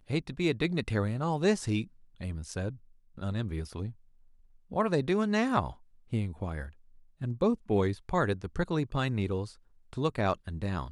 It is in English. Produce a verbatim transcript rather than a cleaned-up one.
"Hate to be a dignitary in all this heat," Amos said, unenviously. "What are they doing now?" he inquired, and both boys parted the prickly pine needles to look out and down.